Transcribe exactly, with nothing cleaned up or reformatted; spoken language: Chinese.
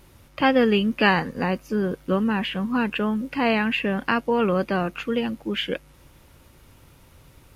它的灵感来自罗马神话中太阳神阿波罗的初恋故事。